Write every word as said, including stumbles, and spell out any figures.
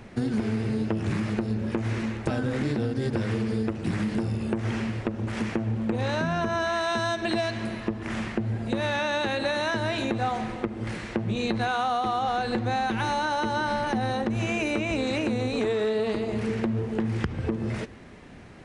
يا ملك يا ليلى من المعاني